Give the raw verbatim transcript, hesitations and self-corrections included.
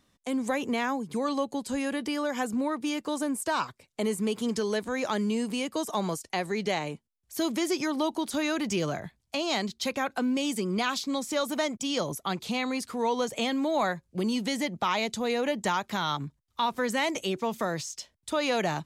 And right now, your local Toyota dealer has more vehicles in stock and is making delivery on new vehicles almost every day. So visit your local Toyota dealer and check out amazing national sales event deals on Camrys, Corollas, and more when you visit buy a toyota dot com. Offers end April first. Toyota,